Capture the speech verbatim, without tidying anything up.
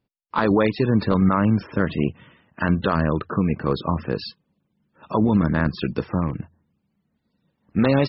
I waited until nine thirty and dialed Kumiko's office. A woman answered the phone. "May I